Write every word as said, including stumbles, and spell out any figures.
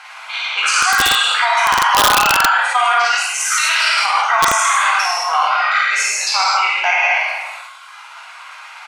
It's crucial to contact local authorities as soon as you come across an animal road. This is the top view there.